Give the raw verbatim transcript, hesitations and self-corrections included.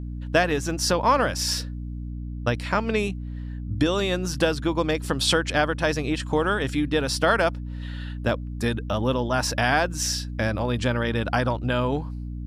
that isn't so onerous. Like, how many billions does Google make from search advertising each quarter? If you did a startup that did a little less ads and only generated, I don't know,